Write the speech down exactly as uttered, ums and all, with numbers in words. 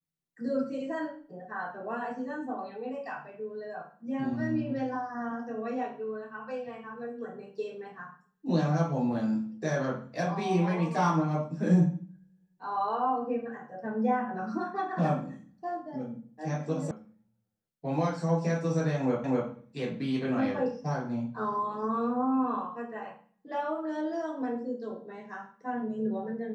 ดูซีซั่นหนึ่งค่ะแต่ว่าซีซั่นสองยังไม่ได้กลับไปดูเลยแบบยัอืงไม่มีเวลามแต่ว่าอยากดูนะคะเป็นยังไงคะมันเหมือนในเกมไหมคะเหมือนครับผมเหมือนแต่แบบแออ๋อ บบี้ไม่มีกล้ามนะครับ อ๋อโอเคมันอาจจะทำยากอะเนาะ ครับ เข้าใจแบบแคเข้าใจสตัวผมว่าเขาแคสตัวแสดงแบบแบบเกรดบีไปหน่อยไม่ค่อยภาคนี้อ๋อเข้าใจแล้วเนื้อเรื่องมันคือจบไหมคะภาคนี้หรือว่ามันยัง